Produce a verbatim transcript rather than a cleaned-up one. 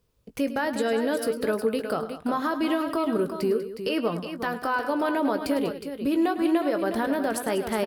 ଥିବା ଜୈନ ସୂତ୍ରଗୁଡ଼ିକ ମହାବୀରଙ୍କ ମୃତ୍ୟୁ ଏବଂ ତାଙ୍କ ଆଗମନ ମଧ୍ୟରେ ଭିନ୍ନ ଭିନ୍ନ ବ୍ୟବଧାନ ଦର୍ଶାଇଥାଏ।